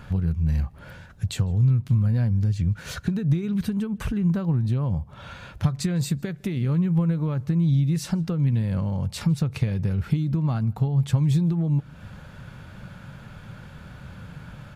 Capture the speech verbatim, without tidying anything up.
버렸네요. 그렇죠. 오늘뿐만이 아닙니다 지금. 근데 내일부터는 좀 풀린다 그러죠. 박지현 씨, 백디 연휴 보내고 왔더니 일이 산더미네요. 참석해야 될 회의도 많고 점심도 못 먹...